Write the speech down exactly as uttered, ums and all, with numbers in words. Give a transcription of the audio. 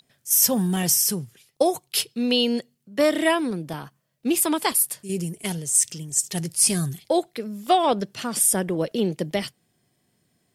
sommarsol. Och min berömda midsommarfest. Det är din älsklingstradition. Och vad passar då inte bättre